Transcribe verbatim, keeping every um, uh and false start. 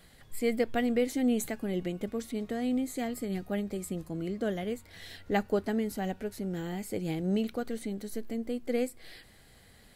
Si es de para inversionista, con el veinte por ciento de inicial serían cuarenta y cinco mil dólares. La cuota mensual aproximada sería de mil cuatrocientos setenta y tres.